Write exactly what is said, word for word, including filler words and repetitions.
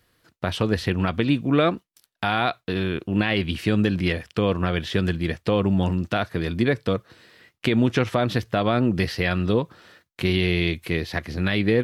pasó de ser una película a eh, una edición del director, una versión del director, un montaje del director, que muchos fans estaban deseando que, que Zack Snyder